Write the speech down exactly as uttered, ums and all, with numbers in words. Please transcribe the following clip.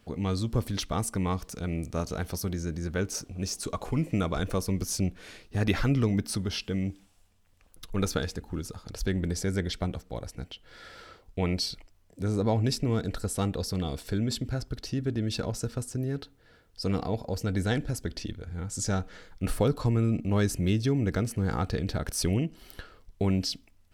auch immer super viel Spaß gemacht, ähm, da einfach so diese, diese Welt nicht zu erkunden, aber einfach so ein bisschen, ja, die Handlung mitzubestimmen. Und das war echt eine coole Sache. Deswegen bin ich sehr, sehr gespannt auf Bordersnatch. Und das ist aber auch nicht nur interessant aus so einer filmischen Perspektive, die mich ja auch sehr fasziniert, sondern auch aus einer Designperspektive. Ja, es ist ja ein vollkommen neues Medium, eine ganz neue Art der Interaktion. Und